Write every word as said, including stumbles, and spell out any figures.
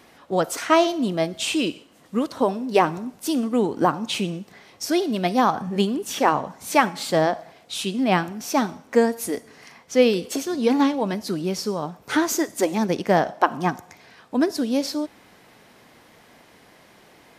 我差你们去，如同羊进入狼群，所以你们要灵巧像蛇，驯良像鸽子。所以其实原来我们主耶稣哦，他是怎样的一个榜样？我们主耶稣